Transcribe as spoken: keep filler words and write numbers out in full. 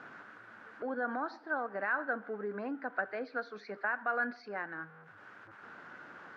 Ho demostra el grau d'empobriment que pateix la societat valenciana.